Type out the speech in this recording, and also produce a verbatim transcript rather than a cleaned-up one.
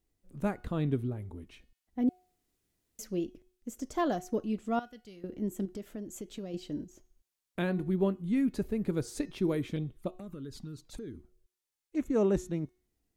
That kind of language. And this week is to tell us what you'd rather do in some different situations. And we want you to think of a situation for other listeners too. If you're listening